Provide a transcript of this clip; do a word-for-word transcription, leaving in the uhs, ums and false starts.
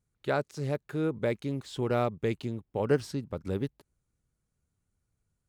کیٛاہ ژٕ ہٮ۪کہٕ کھہ بیکنگ سوڈا بیکنگ پاوڈر سۭتۍ بدلٲوِتھ؟